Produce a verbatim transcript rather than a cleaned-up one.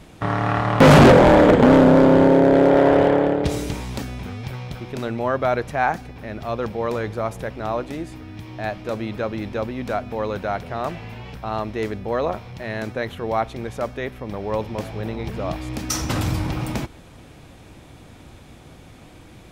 You can learn more about Attack and other Borla exhaust technologies at w w w dot borla dot com. I'm David Borla, and thanks for watching this update from the world's most winning exhaust.